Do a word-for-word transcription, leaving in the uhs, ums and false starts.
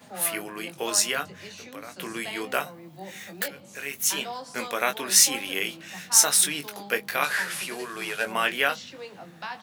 fiului Ozia, împăratul lui Iuda, că Rețin, împăratul Siriei, s-a suit cu Pecah, fiul lui Remalia,